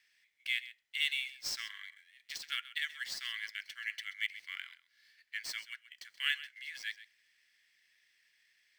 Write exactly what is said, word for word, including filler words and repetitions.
get any song, just about every song has been turned into a MIDI file. And so what, to find the music,